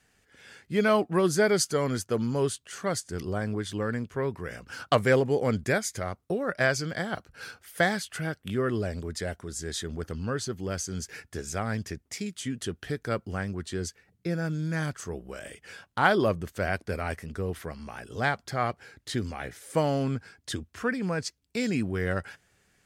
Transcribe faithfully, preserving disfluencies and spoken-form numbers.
You know, Rosetta Stone is the most trusted language learning program, available on desktop or as an app. Fast-track your language acquisition with immersive lessons designed to teach you to pick up languages in a natural way. I love the fact that I can go from my laptop to my phone to pretty much anywhere